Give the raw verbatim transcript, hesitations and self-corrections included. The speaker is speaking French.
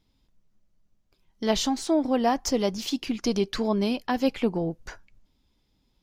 La chanson relate la difficulté des tournées avec le groupe.